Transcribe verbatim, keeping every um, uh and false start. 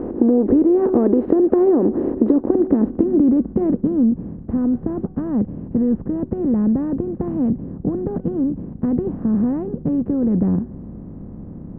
Movie ᱨᱮᱭᱟᱜ audition ᱛᱟᱭᱚᱢ ᱡᱚᱠᱷᱚᱱ ᱠᱟᱥᱴᱤᱝ ᱰᱤᱨᱮᱠᱴᱚᱨ ᱤᱧ ᱛᱷᱟᱢᱥ ᱟᱯ ᱟᱨ ᱨᱟᱹᱥᱠᱟᱹ ᱟᱛᱮᱭ ᱞᱟᱸᱫᱟ ᱟᱹᱫᱤᱧ ᱛᱟᱦᱮᱸᱫ ᱩᱱᱫᱚ ᱤᱧ ᱟᱹᱰᱤ ᱦᱟᱦᱟᱲᱟᱧ ᱟᱹᱭᱠᱟᱹᱣ ᱞᱮᱫᱟ।